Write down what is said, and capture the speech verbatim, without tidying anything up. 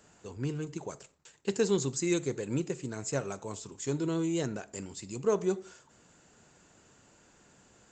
dos mil veinticuatro. Este es un subsidio que permite financiar la construcción de una vivienda en un sitio propio